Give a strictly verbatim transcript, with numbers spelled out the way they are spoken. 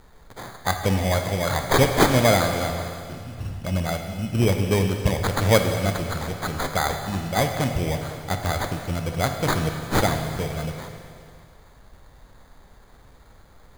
att de har, har haft sex med varandra. Jag menar, regelbundet brottet har det naturligtvis en stark inverkan på att det här skulle kunna betraktas som ett samförhållande.